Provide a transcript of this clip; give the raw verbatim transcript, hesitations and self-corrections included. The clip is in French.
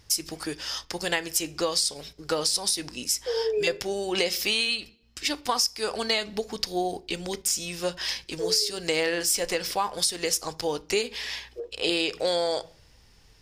c'est pour que pour qu'une amitié garçon garçon se brise. Oui. Mais pour les filles, je pense qu'on est beaucoup trop émotive, émotionnelle. Certaines fois, on se laisse emporter et on